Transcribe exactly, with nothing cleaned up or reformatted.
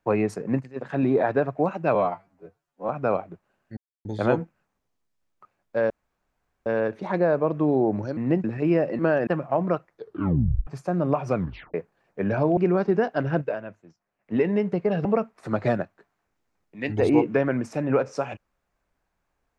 كويسه ان انت تخلي ايه اهدافك واحده واحده واحده واحده. تمام. بالظبط. آه، في حاجه برضو مهم ان انت اللي هي ان ما انت عمرك تستنى اللحظه المثاليه اللي هو يجي الوقت ده انا هبدا انفذ، لان انت كده هتمرك في مكانك، ان انت ايه بالظبط. دايما مستني الوقت الصح